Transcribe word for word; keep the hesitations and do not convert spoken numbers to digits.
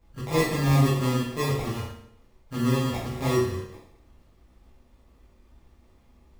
The person now is being forced and then to save it.